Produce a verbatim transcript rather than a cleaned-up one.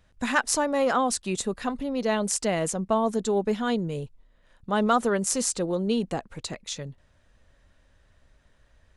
Perhaps I may ask you to accompany me downstairs and bar the door behind me. My mother and sister will need that protection."